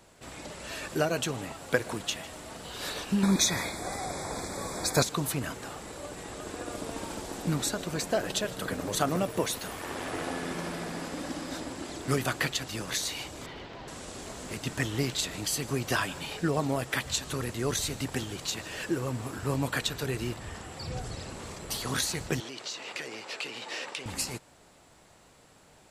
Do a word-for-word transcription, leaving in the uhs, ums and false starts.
La ragione per cui c'è non c'è. Sta sconfinando. Non sa dove stare, certo che non lo sa, non ha posto. Lui va a caccia di orsi e di pellicce, insegue i daini. L'uomo è cacciatore di orsi e di pellicce. L'uomo, l'uomo cacciatore di... di orsi e pellicce che... che... che...